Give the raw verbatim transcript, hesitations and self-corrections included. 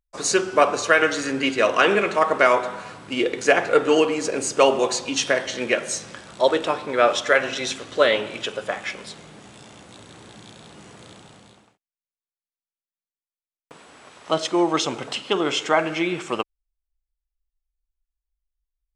About the strategies in detail. I'm going to talk about the exact abilities and spellbooks each faction gets. I'll be talking about strategies for playing each of the factions. Let's go over some particular strategy for the